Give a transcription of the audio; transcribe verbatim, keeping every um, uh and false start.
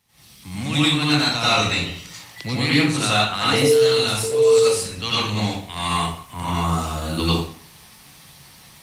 Muy buena tarde. Muy bien, pues ahí están las cosas en torno a, a lo